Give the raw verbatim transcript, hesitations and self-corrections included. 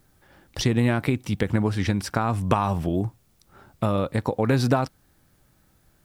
přijede nějaký týpek nebo si ženská v bávu uh, jako odevzdat